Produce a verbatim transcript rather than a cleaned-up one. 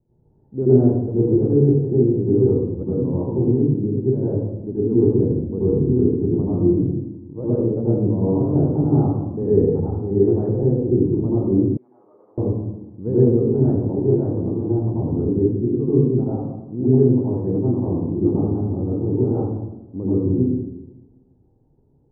Điều này được thể hiện trên những tuyến đường vẫn có không ít những chiếc xe được điều khiển bởi những người sử dụng ma túy. Vậy cần có giải pháp nào để hạn chế lái xe sử dụng ma túy? Về vấn đề này, phóng viên Đài Truyền hình Việt Nam hỏi với tiến sĩ Phương Thị Đạo, nguyên phó tránh văn phòng Ủy ban An toàn giao thông quốc gia. Mời quý vị.